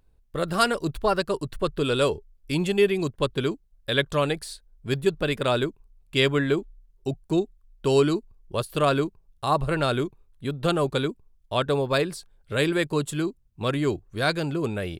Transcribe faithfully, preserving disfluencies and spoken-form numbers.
ప్రధాన ఉత్పాదక ఉత్పత్తులలో ఇంజనీరింగ్ ఉత్పత్తులు, ఎలక్ట్రానిక్స్, విద్యుత్ పరికరాలు, కేబుళ్లు, ఉక్కు, తోలు, వస్త్రాలు, ఆభరణాలు, యుద్ధనౌకలు, ఆటోమొబైల్స్, రైల్వే కోచ్లు మరియు వ్యాగన్లు ఉన్నాయి.